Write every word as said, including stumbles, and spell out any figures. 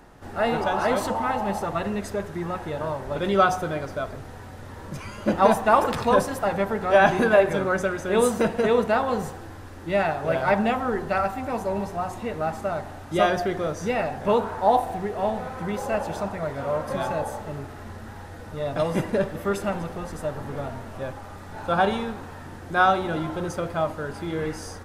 I I surprised myself. I didn't expect to be lucky at all. Like, but then you lost to Bengals Falcon. I was that was the closest I've ever gotten. Yeah, to that's been worse ever since. It was it was that was, yeah. Like yeah. I've never. That, I think that was almost last hit, last stack. So, yeah, it was pretty close. Yeah, yeah, both all three all three sets or something like that. All two yeah. sets, and yeah, that was the first time was the closest I've ever gotten. Yeah. So how do you now? You know, you've been in SoCal for two years.